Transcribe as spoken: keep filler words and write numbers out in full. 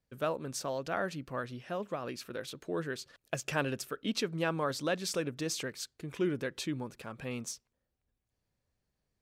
Development Solidarity Party held rallies for their supporters as candidates for each of Myanmar's legislative districts concluded their two-month campaigns.